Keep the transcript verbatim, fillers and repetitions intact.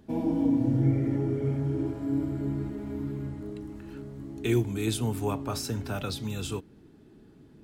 Eu mesmo vou apacentar as minhas ovelhas.